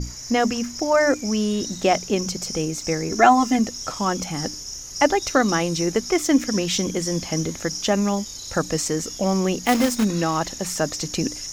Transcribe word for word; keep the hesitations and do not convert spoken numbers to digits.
Now, before we get into today's very relevant content, I'd like to remind you that this information is intended for general purposes only and is not a substitute